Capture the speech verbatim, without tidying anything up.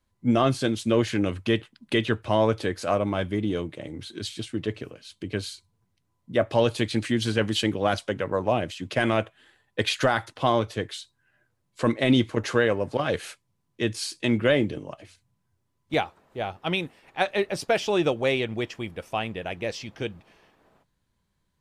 nonsense notion of get get your politics out of my video games is just ridiculous, because yeah, politics infuses every single aspect of our lives. You cannot extract politics from any portrayal of life. It's ingrained in life. Yeah, yeah. I mean, especially the way in which we've defined it. I guess you could